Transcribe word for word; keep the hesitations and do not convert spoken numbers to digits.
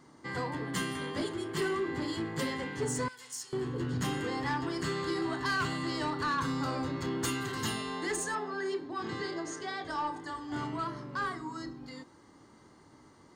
Oh, you make me go weak with a kiss on the cheek. When I'm with you, I feel at home. There's only one thing I'm scared of, don't know what I would do.